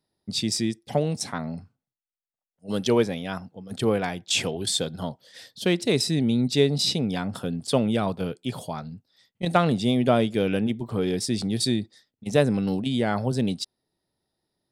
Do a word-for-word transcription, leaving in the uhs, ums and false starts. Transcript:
其实通常我们就会怎样？我们就会来求神哦。所以这也是民间信仰很重要的一环。因为当你今天遇到一个人力不可为的事情，就是你再怎么努力啊，或者你